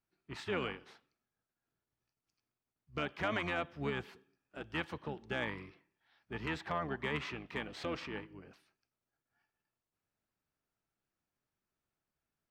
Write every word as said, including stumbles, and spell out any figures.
He still is. But coming up with a difficult day that his congregation can associate with,